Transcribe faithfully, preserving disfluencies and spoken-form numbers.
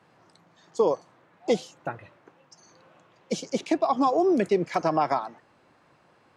So, ich, danke. Ich, ich kippe auch mal um mit dem Katamaran.